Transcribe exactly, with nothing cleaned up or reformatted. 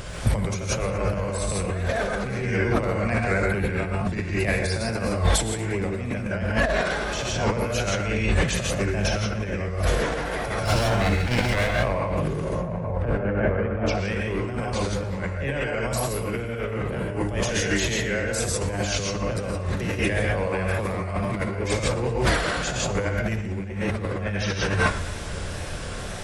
Fontos a sorokról szól. Ne követődjön a bibliáját, a szóilag mindenben, és a gazdasági és a stabilitásnak mindig a én remélem azt, hogy Európa és a segítségre összeszokásról ez a béke valójában megvalósítható, és abban indulni, hogy esetleg